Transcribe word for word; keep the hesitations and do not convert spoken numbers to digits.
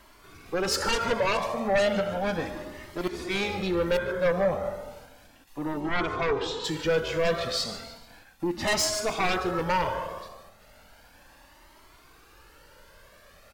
Let us cut him off from the land of the living, that his name be remembered no more. But O Lord of hosts, who judge righteously, who tests the heart and the mind,